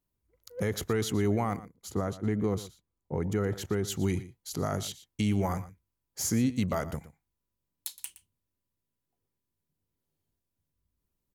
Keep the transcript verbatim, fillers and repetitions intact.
Expressway one slash Lagos, Ojo Expressway slash E one, sí Ìbàdàn.